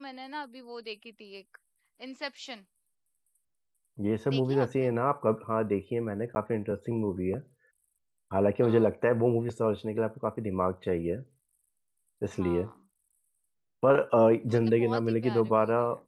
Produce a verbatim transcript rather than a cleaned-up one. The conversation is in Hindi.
मैंने ना अभी वो देखी थी एक, इंसेप्शन। ये सब देखी मूवीज है ऐसी है आपने? ना, आप कब, हाँ देखिए मैंने, काफी इंटरेस्टिंग मूवी है। हालांकि मुझे हाँ लगता है वो मूवी समझने के लिए आपको काफी दिमाग चाहिए, इसलिए। हाँ। पर अ, वो तो जिंदगी ना बहुत ही मिलेगी प्यारी दोबारा मूवी है।